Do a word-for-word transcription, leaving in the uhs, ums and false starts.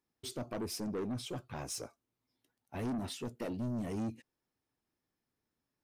está aparecendo aí na sua casa, aí na sua telinha aí,